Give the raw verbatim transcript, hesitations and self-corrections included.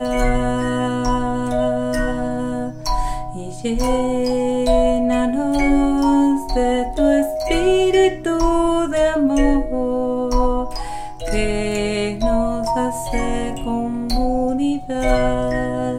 y llénanos de tu espíritu de amor que nos hace comunidad.